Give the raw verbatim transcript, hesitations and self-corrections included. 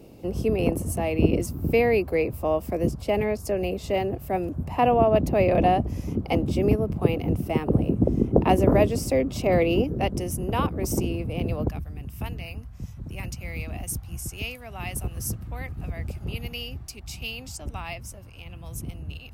and Humane Society is very grateful for this generous donation from Petawawa Toyota and Jimmy LaPointe and family. As a registered charity that does not receive annual government funding, the Ontario S P C A relies on the support of our community to change the lives of animals in need.